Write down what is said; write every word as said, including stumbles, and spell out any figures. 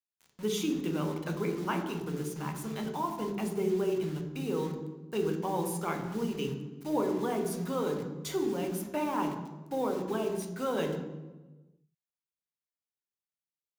The sheep developed a great liking for this maxim, and often as they lay in the field, they would all start bleating, "Four legs good, two legs bad, four legs good."